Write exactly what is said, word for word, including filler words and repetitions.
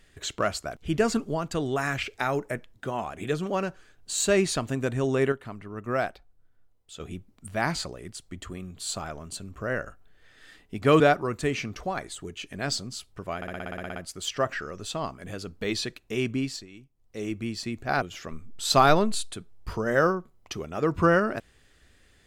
express that. He doesn't want to lash out at God. He doesn't want to say something that he'll later come to regret. So he vacillates between silence and prayer. He goes that rotation twice, which in essence provides the structure of the psalm. It has a basic A B C, A B C pattern from silence to prayer to another prayer.